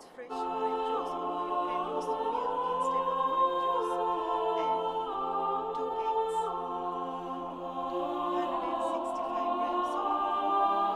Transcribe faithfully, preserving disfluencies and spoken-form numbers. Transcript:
fresh orange juice, or you can use milk instead of orange juice, and two eggs, one hundred sixty-five grams of